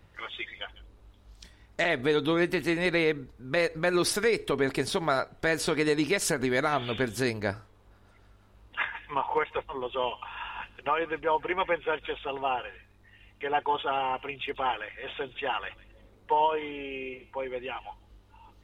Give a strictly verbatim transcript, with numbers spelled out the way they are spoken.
classifica. Eh, ve lo dovete tenere be- bello stretto, perché insomma penso che le richieste arriveranno per Zenga. Ma questo non lo so, noi dobbiamo prima pensarci a salvare, che è la cosa principale, essenziale, poi, poi vediamo.